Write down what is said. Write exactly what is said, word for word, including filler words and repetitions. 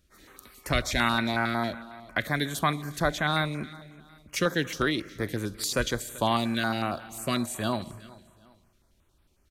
touch on, uh, I kind of just wanted to touch on Trick or Treat because it's such a fun, uh, fun film.